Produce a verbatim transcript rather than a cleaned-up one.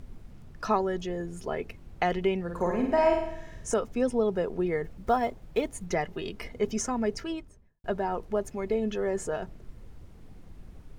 college's like editing recording bay, so it feels a little bit weird, but it's Dead Week. If you saw my tweets about what's more dangerous, uh,